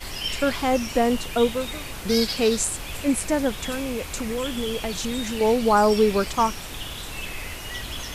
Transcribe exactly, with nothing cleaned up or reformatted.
her head bent over her writing case instead of turning it toward me as usual while we were talking.